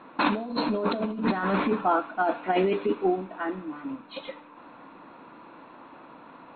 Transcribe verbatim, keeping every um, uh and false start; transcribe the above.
Most notably, Gramercy Park are privately owned and managed.